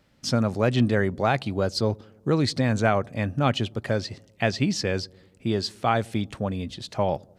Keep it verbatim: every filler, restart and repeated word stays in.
son of legendary Blackie Wetzel, really stands out, and not just because, as he says, he is five feet twenty inches tall.